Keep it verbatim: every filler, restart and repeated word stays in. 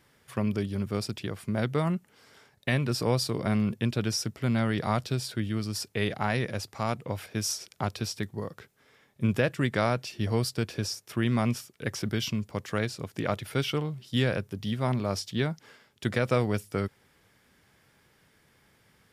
from the University of Melbourne, and is also an interdisciplinary artist who uses A I as part of his artistic work. In that regard, he hosted his three-month exhibition Portraits of the Artificial here at the Divan last year, together with the